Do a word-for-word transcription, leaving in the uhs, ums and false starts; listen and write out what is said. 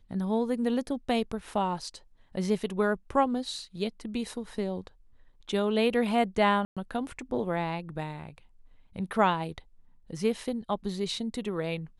and holding the little paper fast, as if it were a promise yet to be fulfilled, Jo laid her head down on a comfortable rag bag and cried, as if in opposition to the rain.